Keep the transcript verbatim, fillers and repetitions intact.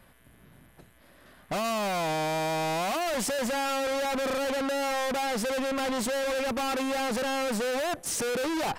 Oh, Cesar ya berregalo bahasa lebih maju sebagai parian serang sewet seria